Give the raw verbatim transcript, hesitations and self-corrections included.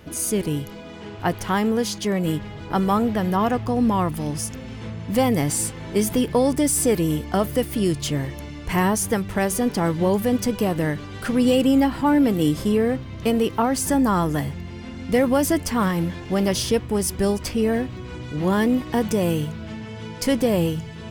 City, a timeless journey among the nautical marvels. Venice is the oldest city of the future. Past and present are woven together, creating a harmony here in the Arsenale. There was a time when a ship was built here, one a day. Today,